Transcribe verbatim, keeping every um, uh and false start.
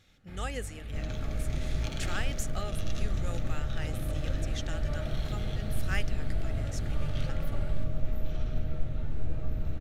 neue Serie heraus. Tribes of Europa heißt sie und sie startet am kommenden Freitag bei der Streaming-Plattform.